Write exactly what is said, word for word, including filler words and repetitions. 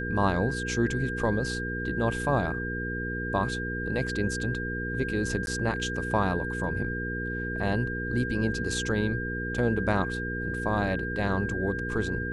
Miles, true to his promise, did not fire, but the next instant Vickers had snatched the firelock from him, and, leaping into the stream, turned about and fired down toward the prison.